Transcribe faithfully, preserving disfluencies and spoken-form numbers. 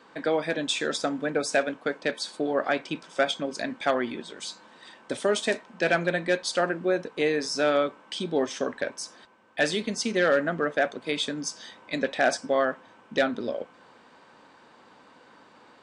I'll go ahead and share some Windows seven quick tips for I T professionals and power users. The first tip that I'm going to get started with is uh, keyboard shortcuts. As you can see, there are a number of applications in the taskbar down below.